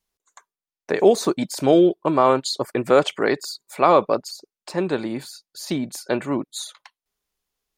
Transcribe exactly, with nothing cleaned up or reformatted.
They also eat small amounts of invertebrates, flower buds, tender leaves, seeds and roots.